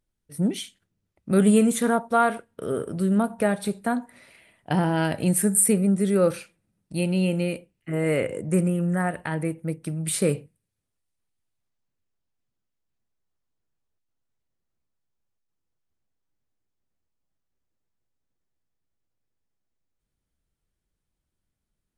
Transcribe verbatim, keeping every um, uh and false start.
etmiş. Böyle yeni şaraplar e, duymak gerçekten e, insanı sevindiriyor. Yeni yeni e, deneyimler elde etmek gibi bir şey.